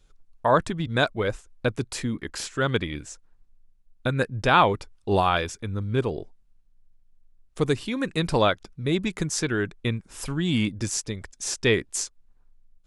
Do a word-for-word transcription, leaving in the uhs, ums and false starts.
are to be met with at the two extremities, and that doubt lies in the middle. For the human intellect may be considered in three distinct states: